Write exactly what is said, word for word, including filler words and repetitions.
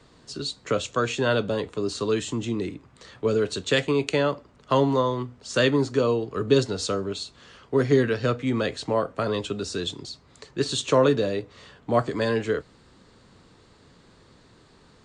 Trust First United Bank for the solutions you need. Whether it's a checking account, home loan, savings goal, or business service, we're here to help you make smart financial decisions. This is Charlie Day, Market Manager at